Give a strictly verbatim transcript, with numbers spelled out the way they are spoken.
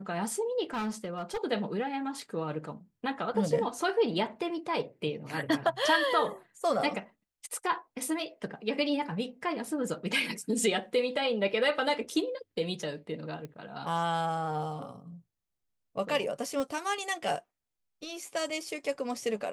なんか休みに関してはちょっとでも羨ましくはあるかも。なんか私もそういう風にやってみたいっていうのがあるから、ちゃんとそうなのなんかふつか休みとか逆になんかみっか休むぞみたいな感じでやってみたいんだけど、やっぱなんか気になって見ちゃうっていうのがあるから。あーわかるよ。私もたまになんかインスタで集客もしてるか